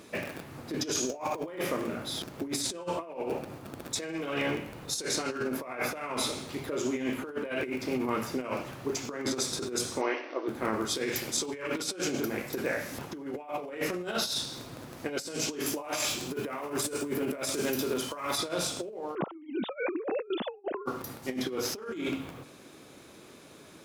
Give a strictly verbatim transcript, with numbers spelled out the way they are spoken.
to just walk away from this. We still owe ten million six hundred five thousand dollars because we incurred that eighteen-month note, which brings us to this point of the conversation. So we have a decision to make today. Do we walk away from this and essentially flush the dollars that we've invested into this process, or into a thirty